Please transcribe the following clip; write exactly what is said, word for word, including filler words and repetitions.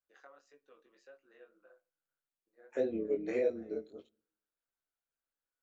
خمس ست اتوبيسات اللي هي اللي هي اللي هي